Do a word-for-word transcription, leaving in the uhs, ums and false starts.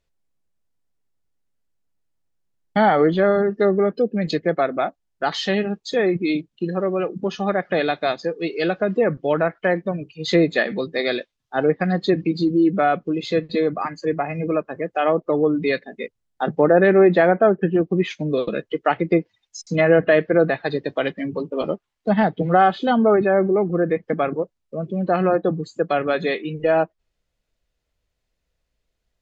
হ্যাঁ, ওই জায়গাগুলো তো তুমি যেতে পারবা। রাজশাহীর হচ্ছে এই এই কি ধরো বলে উপশহর একটা এলাকা আছে, ওই এলাকা দিয়ে বর্ডারটা একদম ঘেঁষেই যায় বলতে গেলে। আর ওইখানে হচ্ছে বিজিবি বা পুলিশের যে আনসারি বাহিনীগুলো থাকে তারাও টগল দিয়ে থাকে। আর বর্ডারের ওই জায়গাটাও কিছু খুবই সুন্দর একটি প্রাকৃতিক সিনারিও টাইপেরও দেখা যেতে পারে তুমি বলতে পারো। তো হ্যাঁ, তোমরা আসলে আমরা ওই জায়গাগুলো ঘুরে দেখতে পারবো। এবং তুমি তাহলে হয়তো বুঝতে পারবা যে ইন্ডিয়া